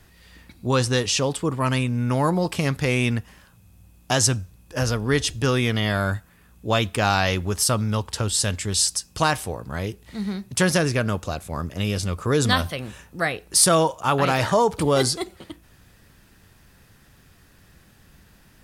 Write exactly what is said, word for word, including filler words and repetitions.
was that Schultz would run a normal campaign as a as a rich billionaire white guy with some milquetoast centrist platform, right? Mm-hmm. It turns out he's got no platform and he has no charisma. Nothing, right. So uh, what I, I hoped was